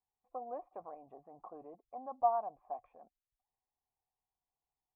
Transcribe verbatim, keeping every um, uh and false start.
The list of ranges included in the bottom section.